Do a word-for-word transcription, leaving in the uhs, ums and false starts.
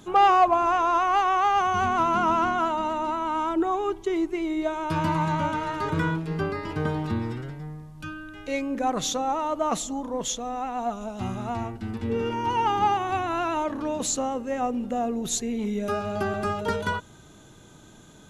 Engarzada su rosa, la rosa de Andalucía.